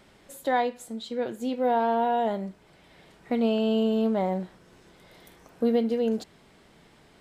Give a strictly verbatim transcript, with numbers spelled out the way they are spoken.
stripes, and she wrote zebra and her name, and we've been doing